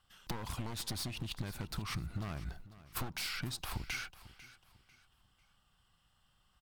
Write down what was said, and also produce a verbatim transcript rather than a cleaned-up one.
Doch lässt es sich nicht mehr vertuschen, nein, futsch ist futsch.